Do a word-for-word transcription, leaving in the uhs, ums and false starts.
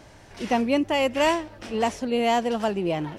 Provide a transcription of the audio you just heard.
Y también está detrás la solidaridad de los valdivianos.